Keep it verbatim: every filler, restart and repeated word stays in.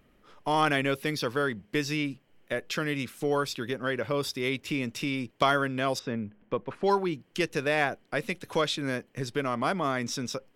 on. I know things are very busy at Trinity Forest. You're getting ready to host the A T and T Byron Nelson. But before we get to that, I think the question that has been on my mind since